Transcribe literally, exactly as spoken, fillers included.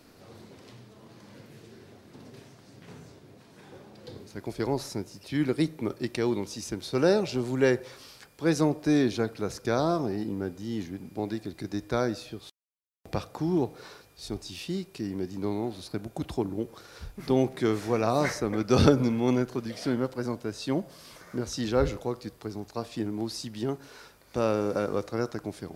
Sa conférence s'intitule « Rythme et chaos dans le système solaire ». Je voulais présenter Jacques Lascar et il m'a dit, je lui ai demandé quelques détails sur son parcours scientifique et il m'a dit non, non, ce serait beaucoup trop long. Donc euh, voilà, ça me donne mon introduction et ma présentation. Merci Jacques, je crois que tu te présenteras finalement aussi bien à, à, à travers ta conférence.